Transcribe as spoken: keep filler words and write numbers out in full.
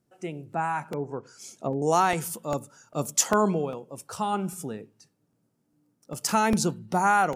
back over a life of, of turmoil, of conflict, of times of battle.